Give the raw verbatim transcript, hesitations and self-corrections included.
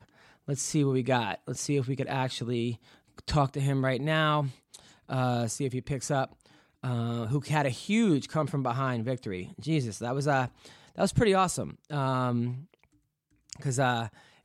Let's see what we got. Let's see if we could actually talk to him right now, uh, see if he picks up, uh, who had a huge come-from-behind victory. Jesus, that was uh, that was pretty awesome. Um, because uh,